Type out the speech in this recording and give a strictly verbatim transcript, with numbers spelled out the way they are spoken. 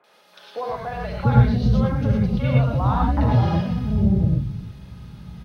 Former President Carter's historic trip to Cuba live at eleven.